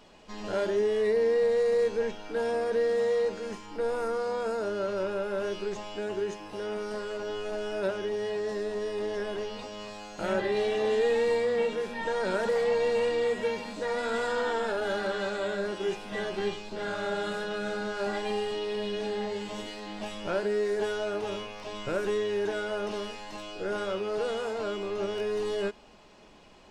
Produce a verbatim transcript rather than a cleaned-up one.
Hare Krishna, Hare Krishna, Krishna Krishna, Hare Hare, Hare Krishna, Hare Krishna, Krishna Krishna, Hare Rama, Hare Rama, Rama Rama, Hare